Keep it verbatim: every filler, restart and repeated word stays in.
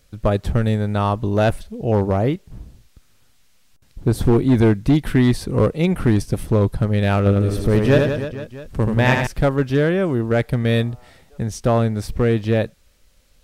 by turning the knob left or right. This will either decrease or increase the flow coming out of the spray jet. For max coverage area, we recommend installing the spray jet